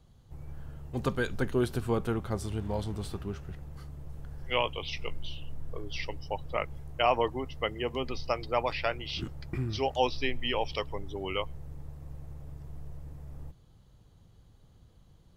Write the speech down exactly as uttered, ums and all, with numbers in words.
Und der, der größte Vorteil, du kannst das mit Maus und Tastatur spielen. Ja, das stimmt. Das ist schon ein Vorteil. Ja, aber gut, bei mir wird es dann sehr wahrscheinlich so aussehen wie auf der Konsole.